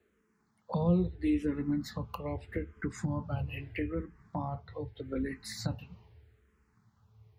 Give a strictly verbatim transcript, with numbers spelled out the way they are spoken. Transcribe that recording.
All of these elements were crafted to form an integral part of the village setting.